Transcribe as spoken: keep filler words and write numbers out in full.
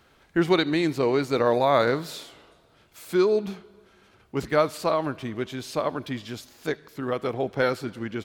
Here's what it means, though, is that our lives, filled with God's sovereignty, which His sovereignty is just thick throughout that whole passage we just